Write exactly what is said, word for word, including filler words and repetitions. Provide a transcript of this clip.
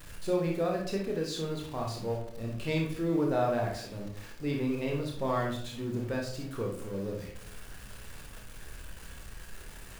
So he got a ticket as soon as possible and came through without accident, leaving Amos Barnes to do the best he could for a living.